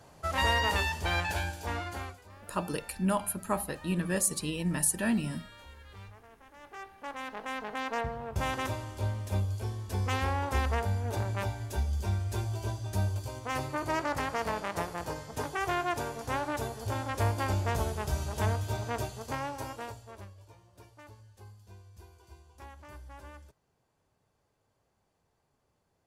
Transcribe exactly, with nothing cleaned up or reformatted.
Public, not-for-profit university in Macedonia.